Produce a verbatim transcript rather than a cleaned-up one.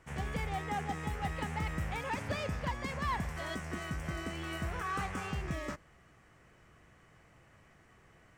Some didn't know that they would come back in her sleep, cause they were the two you hardly knew.